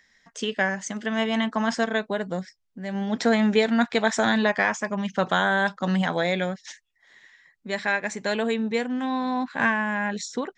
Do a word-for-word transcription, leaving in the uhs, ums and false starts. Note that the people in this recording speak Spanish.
chica, siempre me vienen como esos recuerdos de muchos inviernos que pasaba en la casa con mis papás, con mis abuelos. Viajaba casi todos los inviernos al sur